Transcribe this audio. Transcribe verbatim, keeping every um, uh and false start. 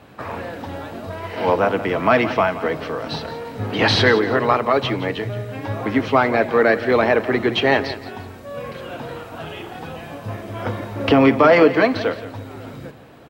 Well, that'd be a mighty fine break for us, sir. Yes, sir. We heard a lot about you, Major. With you flying that bird, I'd feel I had a pretty good chance. Can we buy you a drink, sir?